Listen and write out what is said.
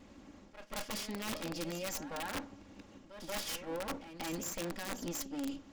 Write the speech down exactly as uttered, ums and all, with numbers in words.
Professional Engineers Board, Birch Road and Sengkang East Way.